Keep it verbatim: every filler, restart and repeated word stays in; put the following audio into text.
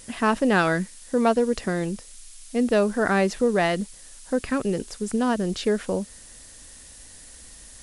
half an hour her mother returned, and though her eyes were red, her countenance was not uncheerful.